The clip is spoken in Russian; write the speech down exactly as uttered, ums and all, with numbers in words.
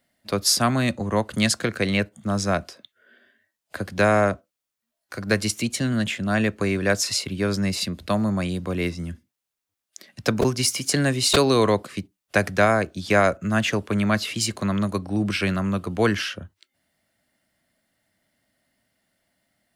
тот самый урок несколько лет назад, когда, когда действительно начинали появляться серьезные симптомы моей болезни. Это был действительно веселый урок, ведь тогда я начал понимать физику намного глубже и намного больше.